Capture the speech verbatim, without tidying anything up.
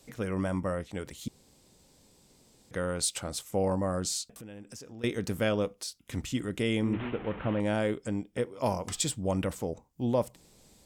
remember, you know, the Heat, Transformers, and as it later developed computer games that were coming out, and it, oh, it was just wonderful. Loved